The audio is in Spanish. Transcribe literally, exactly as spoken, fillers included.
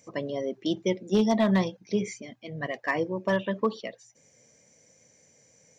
La compañía de Peter llegan a una iglesia en Maracaibo para refugiarse.